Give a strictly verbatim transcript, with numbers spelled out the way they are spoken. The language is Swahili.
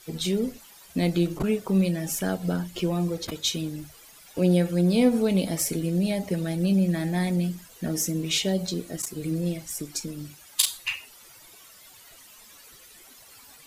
juu na digrii kumi na saba kiwango cha chini. Unyevunyevu ni asilimia themanini na nane na usimbishaji asilimia sitini.